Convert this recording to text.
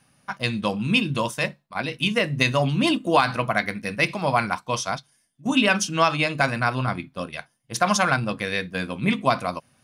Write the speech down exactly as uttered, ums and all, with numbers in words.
en dos mil doce, ¿vale? Y desde dos mil cuatro, para que entendáis cómo van las cosas, Williams no había encadenado una victoria. Estamos hablando que desde dos mil cuatro a dos mil